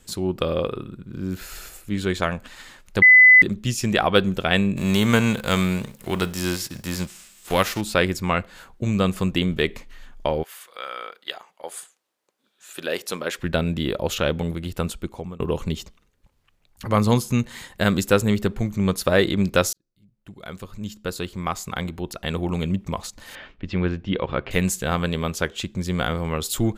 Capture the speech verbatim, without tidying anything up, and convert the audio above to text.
so da, wie soll ich sagen, da ein bisschen die Arbeit mit reinnehmen ähm, oder dieses, diesen Vorschuss, sage ich jetzt mal, um dann von dem weg auf, äh, ja, auf vielleicht zum Beispiel dann die Ausschreibung wirklich dann zu bekommen oder auch nicht. Aber ansonsten ähm, ist das nämlich der Punkt Nummer zwei, eben, dass du einfach nicht bei solchen Massenangebotseinholungen mitmachst, beziehungsweise die auch erkennst, ja, wenn jemand sagt, schicken Sie mir einfach mal das zu,